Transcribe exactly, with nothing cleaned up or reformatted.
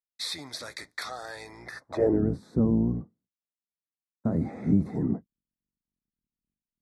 Seems like a kind, generous soul. I hate him.